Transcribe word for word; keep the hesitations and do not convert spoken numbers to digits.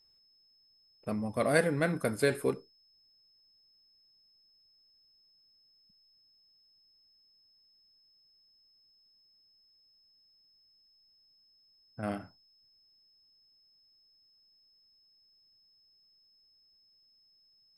طب ما هو كان ايرون مان كان زي الفل. اه.